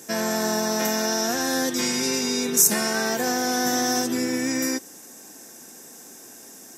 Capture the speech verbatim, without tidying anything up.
하나님 사랑을